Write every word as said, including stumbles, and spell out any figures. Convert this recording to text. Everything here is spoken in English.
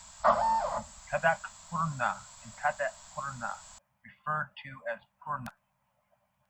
Kadakpurna and Kadappurna referred to as Purna.